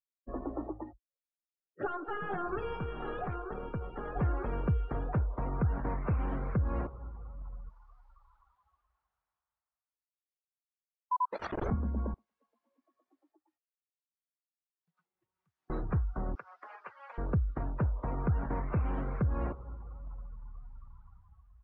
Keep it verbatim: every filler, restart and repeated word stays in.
Come follow me.